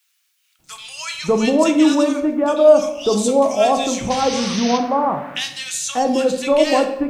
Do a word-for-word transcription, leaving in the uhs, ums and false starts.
The more you win together, the more awesome prizes you unlock. And there's so much together.